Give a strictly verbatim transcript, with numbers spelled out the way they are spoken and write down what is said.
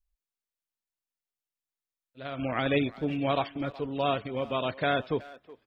السلام عليكم ورحمة الله وبركاته.